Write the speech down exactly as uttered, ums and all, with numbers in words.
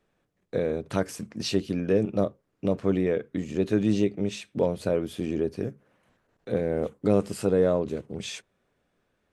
e, taksitli şekilde Na- Napoli'ye ücret ödeyecekmiş. Bonservis ücreti. E, Galatasaray'ı alacakmış.